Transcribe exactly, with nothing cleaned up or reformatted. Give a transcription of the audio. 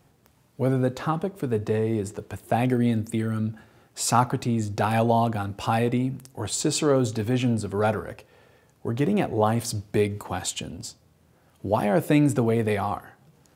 Whether the topic for the day is the Pythagorean theorem, Socrates' dialogue on piety, or Cicero's divisions of rhetoric, we're getting at life's big questions. Why are things the way they are?